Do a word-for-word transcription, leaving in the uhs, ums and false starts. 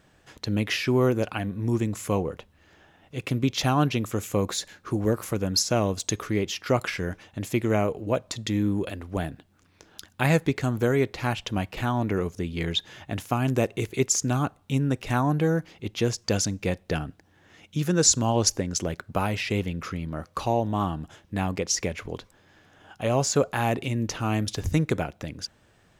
to make sure that I'm moving forward. It can be challenging for folks who work for themselves to create structure and figure out what to do and when. I have become very attached to my calendar over the years and find that if it's not in the calendar, it just doesn't get done. Even the smallest things like buy shaving cream or call mom now get scheduled. I also add in times to think about things.